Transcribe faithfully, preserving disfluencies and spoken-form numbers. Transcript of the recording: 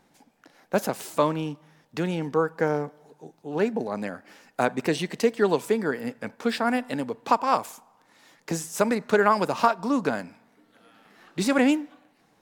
That's a phony Dooney and Burke uh, label on there. Uh, because you could take your little finger and, and push on it and it would pop off. Because somebody put it on with a hot glue gun. Do you see what I mean?